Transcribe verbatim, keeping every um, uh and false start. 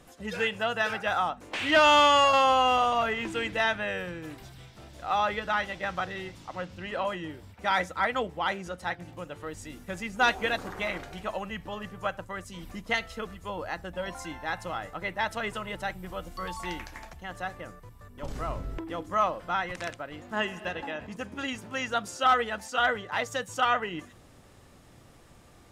He's doing no damage at all. Yo! He's doing damage. Oh, you're dying again, buddy. I'm gonna three oh you. Guys, I know why he's attacking people in the first seed. Because he's not good at the game. He can only bully people at the first seed. He can't kill people at the third seed. That's why. Okay, that's why he's only attacking people at the first seed. Can't attack him. Yo, bro. Yo, bro. Bye, you're dead, buddy. He's dead again. He said, please, please, I'm sorry. I'm sorry. I said sorry.